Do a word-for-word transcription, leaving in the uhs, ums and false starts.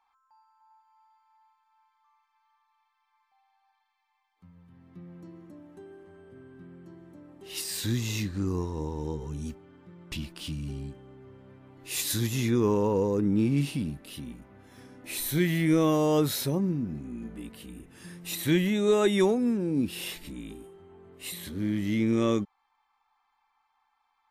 羊が一匹、羊が二匹、羊が三匹、羊が四匹、羊が